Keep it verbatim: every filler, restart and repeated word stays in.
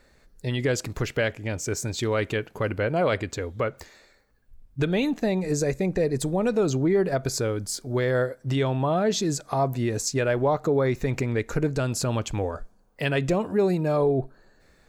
and you guys can push back against this since you like it quite a bit, and I like it too. But the main thing is I think that it's one of those weird episodes where the homage is obvious, yet I walk away thinking they could have done so much more. And I don't really know